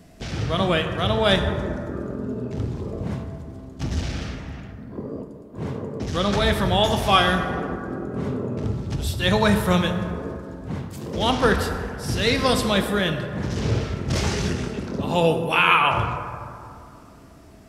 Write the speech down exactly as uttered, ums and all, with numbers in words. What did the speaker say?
Run away, run away. Run away from all the fire. Just stay away from it. Swampert, save us, my friend. Oh, wow.